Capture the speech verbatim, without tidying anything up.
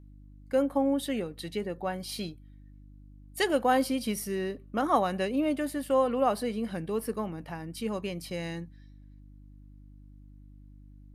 跟空污是有直接的关系。这个关系其实蛮好玩的，因为就是说卢老师已经很多次跟我们谈气候变迁，